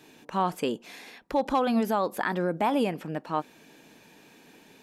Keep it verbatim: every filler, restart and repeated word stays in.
party. Poor polling results and a rebellion from the party